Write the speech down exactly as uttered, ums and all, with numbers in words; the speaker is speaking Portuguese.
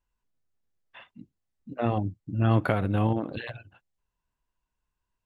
Não, não, cara, não.